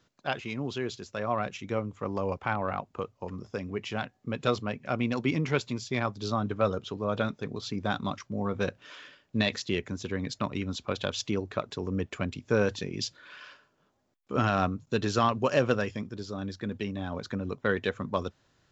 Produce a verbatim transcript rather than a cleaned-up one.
actually, in all seriousness, they are actually going for a lower power output on the thing, which does make, I mean, it'll be interesting to see how the design develops, although I don't think we'll see that much more of it next year, considering it's not even supposed to have steel cut till the mid twenty thirties. Um, the design, whatever they think the design is going to be now, it's going to look very different by the